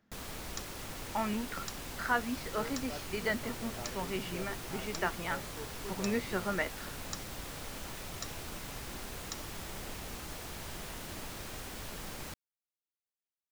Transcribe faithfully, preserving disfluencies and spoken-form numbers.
En outre, Travis aurait décidé d'interrompre son régime végétarien pour mieux se remettre.